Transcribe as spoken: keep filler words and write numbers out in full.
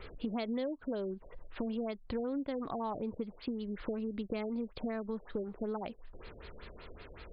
He had no clothes, for he had thrown them all into the sea before he began his terrible swim for life.